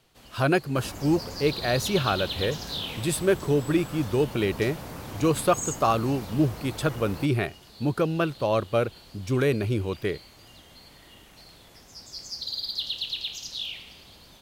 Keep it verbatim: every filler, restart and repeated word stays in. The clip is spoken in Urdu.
حنک مشکوک ایک ایسی حالت ہے جس میں کھوپڑی کی دو پلیٹیں، جو سخت تالو منہ کی چھت بنتی ہیں، مکمل طور پر جڑے نہیں ہوتے۔